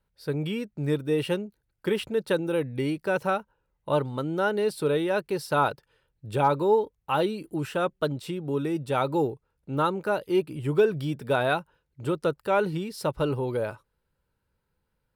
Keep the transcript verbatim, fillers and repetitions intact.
संगीत निर्देशन कृष्ण चंद्र डे का था और मन्ना ने सुरैया के साथ जागो आई उषा पंछी बोले जागो नाम का एक युगल गीत गाया, जो तत्काल ही सफल हो गया।